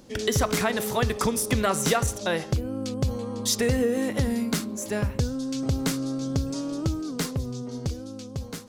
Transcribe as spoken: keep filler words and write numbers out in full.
Ich hab keine Freunde, Kunstgymnasiast, ey. Stinkst, ja.